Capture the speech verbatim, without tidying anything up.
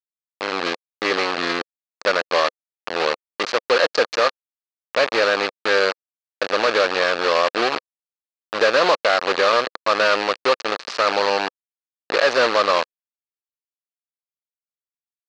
indie, fél-indie zenekar volt. És akkor egyszer csak megjelenik ez a magyar nyelvű album, de nem akárhogyan, hanem most gyorsan összeszámolom, hogy ezen van a